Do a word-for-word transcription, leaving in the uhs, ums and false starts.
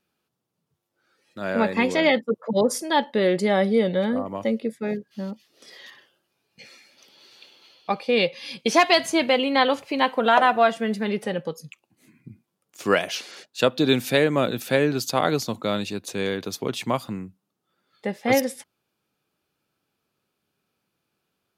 Naja, man kann ich das jetzt so posten, das Bild? Ja, hier, ne? Aber. Thank you for... Ja. Okay. Ich habe jetzt hier Berliner Luft Pina Colada, aber ich will nicht mehr die Zähne putzen. Fresh. Ich habe dir den Fail, mal, Fail des Tages noch gar nicht erzählt. Das wollte ich machen. Der Fail Was? des